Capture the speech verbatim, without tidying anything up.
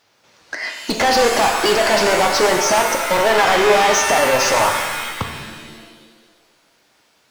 Ikasle eta irakasle batzuentzat ordenagailua ez da erosoa.